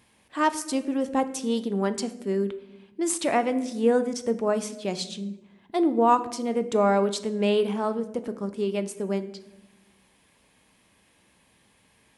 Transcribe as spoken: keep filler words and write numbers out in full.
Half stupid with fatigue and want of food, Mister Evans yielded to the boy's suggestion and walked to another door which the maid held with difficulty against the wind.